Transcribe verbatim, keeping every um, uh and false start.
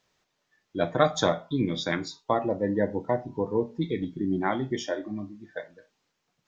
La traccia "Innocence" parla degli avvocati corrotti ed i criminali che scelgono di difendere.